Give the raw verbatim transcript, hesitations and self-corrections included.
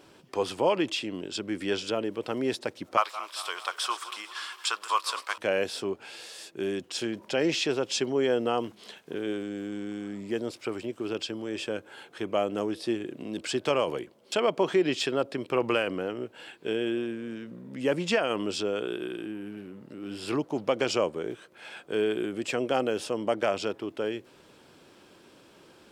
pozwolić im, żeby wjeżdżali, bo tam jest taki parking, stoją taksówki przed dworcem P K S-u. Czy częściej zatrzymuje nam, jeden z przewoźników zatrzymuje się chyba na ulicy Przytorowej. Trzeba pochylić się nad tym problemem. Ja widziałem, że z luków bagażowych wyciągane są bagaże tutaj.